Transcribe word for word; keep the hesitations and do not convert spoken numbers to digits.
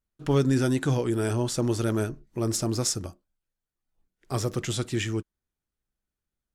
Povedný za nikoho iného, samozrejme len sám za seba. A za to, čo sa ti v živote